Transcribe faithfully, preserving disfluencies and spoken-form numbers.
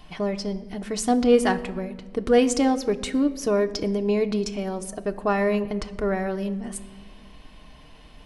Hillerton, and for some days afterward, the Blaisdells were too absorbed in the mere details of acquiring and temporarily investing.